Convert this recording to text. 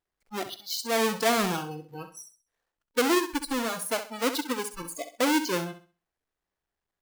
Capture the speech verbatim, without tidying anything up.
actually slow down our weight loss. The link between our psychological response to aging